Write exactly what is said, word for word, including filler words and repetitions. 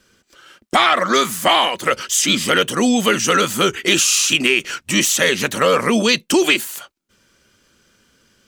Par le ventre, si je le trouve, je le veux échiner, dussé-je être roué tout vif.